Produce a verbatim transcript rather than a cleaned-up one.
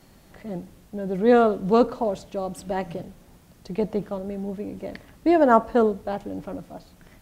and you know, the real workhorse jobs back in to get the economy moving again. We have an uphill battle in front of us.